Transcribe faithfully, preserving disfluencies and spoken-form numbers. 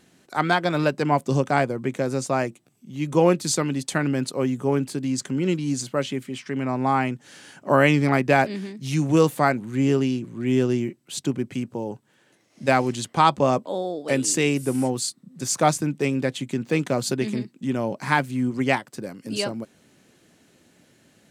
I'm not going to let them off the hook either, because it's like you go into some of these tournaments or you go into these communities, especially if you're streaming online or anything like that, mm-hmm. you will find really, really stupid people that would just pop up Always. and say the most disgusting thing that you can think of so they mm-hmm. can, you know, have you react to them in yep. some way.